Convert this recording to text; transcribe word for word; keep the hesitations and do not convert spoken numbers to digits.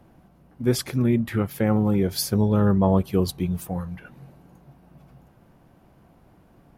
This can lead to a family of similar molecules being formed.